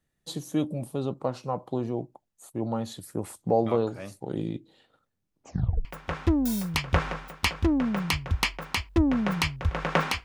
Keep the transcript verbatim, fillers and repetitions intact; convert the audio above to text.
Messi foi o que me fez apaixonar pelo jogo. Foi o Messi, foi o futebol Ok. dele. Foi.